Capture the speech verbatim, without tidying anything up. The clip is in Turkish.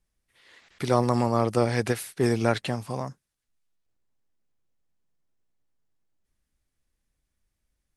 Planlamalarda hedef belirlerken falan.